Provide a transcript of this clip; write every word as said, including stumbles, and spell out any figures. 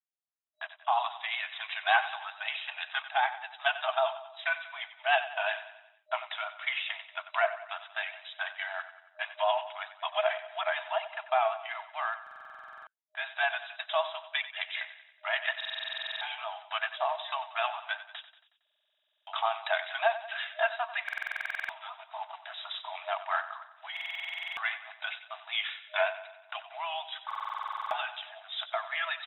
Its policy, its internationalization, its impact, its mental health. Since we've met, I've come to appreciate the breadth of things that you're involved with. But what I what I like about your work is that it's it's also big picture, right? It's personal, but it's also relevant context. And that, that's something on the Global Business School Network. We bring this belief that the world's colleges are really